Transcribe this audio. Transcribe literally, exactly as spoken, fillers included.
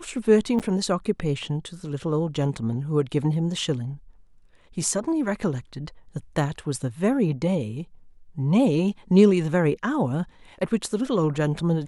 reverting from this occupation to the little old gentleman who had given him the shilling, he suddenly recollected that that was the very day, nay, nearly the very hour, at which the little old gentleman had